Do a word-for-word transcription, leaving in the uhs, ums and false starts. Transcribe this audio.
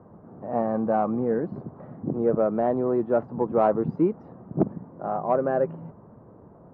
and uh, mirrors. And you have a manually adjustable driver's seat, uh, automatic